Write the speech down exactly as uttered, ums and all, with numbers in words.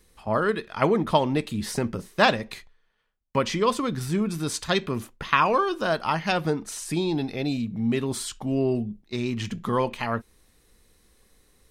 hard. I wouldn't call Nikki sympathetic, but she also exudes this type of power that I haven't seen in any middle school aged girl character.